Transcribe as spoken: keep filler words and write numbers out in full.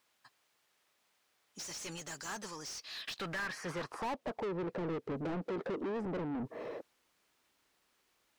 И совсем не догадывалась, что дар созерцать такое великолепие дан только избранным.